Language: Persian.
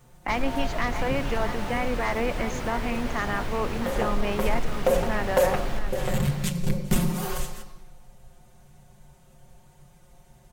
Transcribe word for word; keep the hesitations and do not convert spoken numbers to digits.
ولی هیچ عصای جادوگری برای اصلاح این تنوع، این جامعیت وجود ندارد.